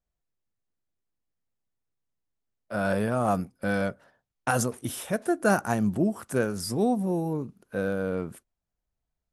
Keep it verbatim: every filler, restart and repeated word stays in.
Äh, ja, äh, also ich hätte da ein Buch, das so, wo, äh,